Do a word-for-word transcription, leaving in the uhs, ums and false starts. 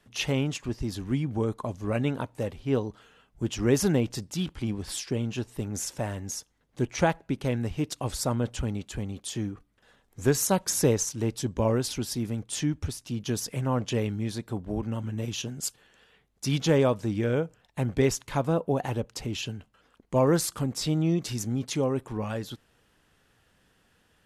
changed with his rework of Running Up That Hill, which resonated deeply with Stranger Things fans. The track became the hit of summer twenty twenty-two. This success led to Boris receiving two prestigious N R J Music Award nominations, D J of the Year and Best Cover or Adaptation. Boris continued his meteoric rise